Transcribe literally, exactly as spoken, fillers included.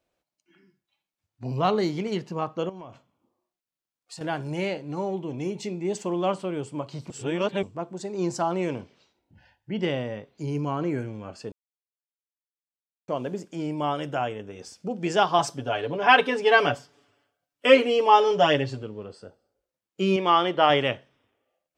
Bunlarla ilgili irtibatlarım var. Mesela ne, ne oldu, ne için diye sorular soruyorsun. Bak, hikmet, bak bu senin insani yönün. Bir de imani yönün var senin. Şu anda biz imani dairedeyiz. Bu bize has bir daire. Bunu herkes giremez. Ehli imanın dairesidir burası. İmani daire.